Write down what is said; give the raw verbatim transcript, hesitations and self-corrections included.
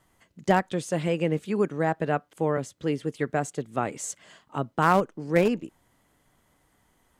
Doctor Sahagan, if you would wrap it up for us, please, with your best advice about rabies.